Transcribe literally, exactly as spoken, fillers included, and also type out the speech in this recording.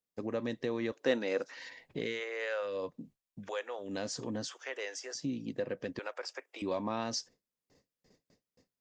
Seguramente voy a obtener, eh, bueno, unas, unas sugerencias y de repente una perspectiva más